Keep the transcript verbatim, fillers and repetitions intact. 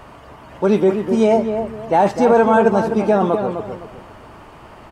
ഒരു വ്യക്തിയെ രാഷ്ട്രീയപരമായിട്ട് നശിപ്പിക്കാൻ നമുക്ക്